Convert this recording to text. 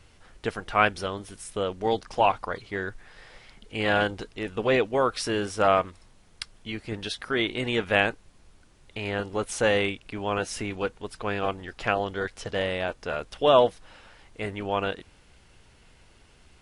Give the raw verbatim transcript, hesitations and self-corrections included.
different time zones. It's the world clock right here. And it, the way it works is um, you can just create any event, and let's say you want to see what, what's going on in your calendar today at uh, twelve, and you want to